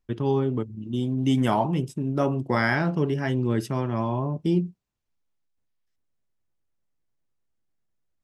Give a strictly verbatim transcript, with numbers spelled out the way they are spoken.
Thế thôi, bởi vì đi đi nhóm thì đông quá, thôi đi hai người cho nó ít.